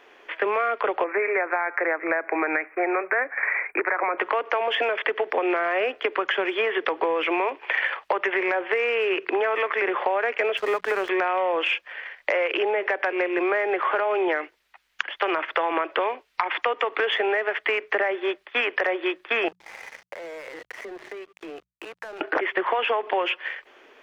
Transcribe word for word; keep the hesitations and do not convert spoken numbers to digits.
Σύστημα, κροκοδίλια δάκρυα βλέπουμε να χύνονται. Η πραγματικότητα όμως είναι αυτή που πονάει και που εξοργίζει τον κόσμο, ότι δηλαδή μια ολόκληρη χώρα και ένας ολόκληρος λαός ε, είναι εγκαταλελειμμένοι χρόνια στον αυτόματο. Αυτό το οποίο συνέβη, αυτή η τραγική, τραγική ε, συνθήκη, ήταν δυστυχώς, όπως